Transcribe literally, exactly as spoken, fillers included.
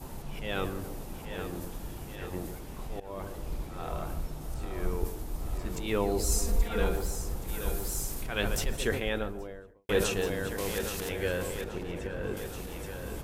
him him in core uh, to to deals deals deals kind of tipped your hand on where which and we need to